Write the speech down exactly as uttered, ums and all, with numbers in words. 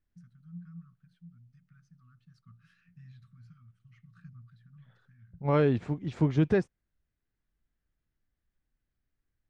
Ça te donne quand même l'impression de te déplacer dans la pièce, quoi. Et j'ai trouvé ça euh, franchement très impressionnant et très. euh, Ouais, il faut, il faut que je teste.